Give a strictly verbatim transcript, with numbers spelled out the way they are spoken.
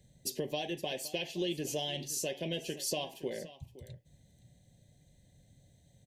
is provided by specially designed psychometric software.